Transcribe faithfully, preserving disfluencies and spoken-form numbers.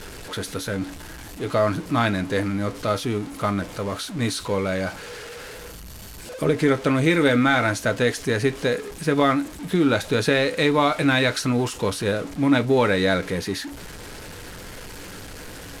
sen, joka on nainen tehnyt, niin ottaa syyn kannettavaksi niskoille ja oli kirjoittanut hirveän määrän sitä tekstiä ja sitten se vaan kyllästyi ja se ei vaan enää jaksanut uskoa siihen monen vuoden jälkeen siis.